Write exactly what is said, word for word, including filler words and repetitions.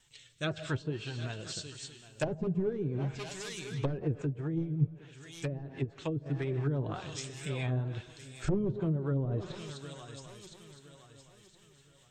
That's precision medicine. That's a dream, but it's a dream that is close to being realized. And who's going to realize it?